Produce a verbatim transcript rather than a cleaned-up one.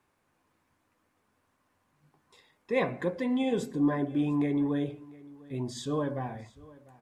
They've got the news to my being anyway, and so have I.